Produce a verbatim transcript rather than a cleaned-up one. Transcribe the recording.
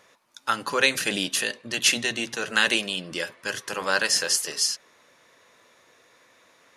Ancora infelice, decide di tornare in India per trovare se stessa.